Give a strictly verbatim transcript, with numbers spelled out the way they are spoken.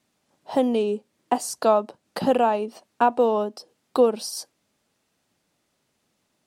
Hynny, esgob, cyrraedd, a bod, gwrs.